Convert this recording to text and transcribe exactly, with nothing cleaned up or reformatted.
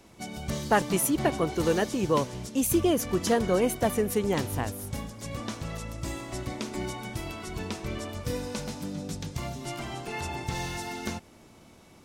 Participa con tu donativo y sigue escuchando estas enseñanzas.